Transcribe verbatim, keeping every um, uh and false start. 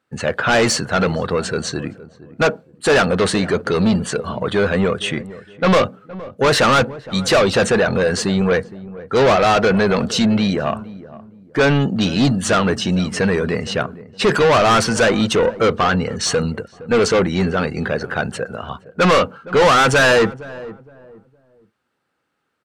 你才开始他的摩托车之旅。那这两个都是一个革命者哈，我觉得很有趣。那么我想要比较一下这两个人，是因为格瓦拉的那种经历啊，跟李应章的经历真的有点像。其实格瓦拉是在一九二八年生的，那个时候李应章已经开始看诊了哈。那么格瓦拉在